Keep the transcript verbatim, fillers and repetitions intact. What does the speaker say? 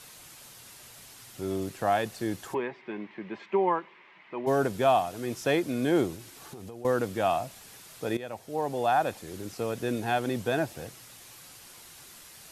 who tried to twist and to distort the Word of God. I mean, Satan knew the Word of God, but he had a horrible attitude, and so it didn't have any benefit.